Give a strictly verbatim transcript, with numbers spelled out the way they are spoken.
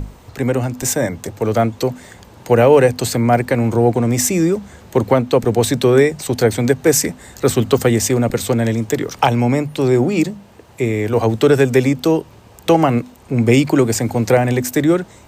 primeros antecedentes. Por lo tanto, por ahora esto se enmarca en un robo con homicidio, por cuanto a propósito de sustracción de especies resultó fallecida una persona en el interior. Al momento de huir, eh, los autores del delito toman un vehículo que se encontraba en el exterior